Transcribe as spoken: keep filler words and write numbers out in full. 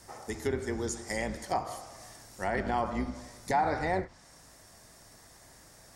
They could if it was handcuffed, right? Now, if you got a hand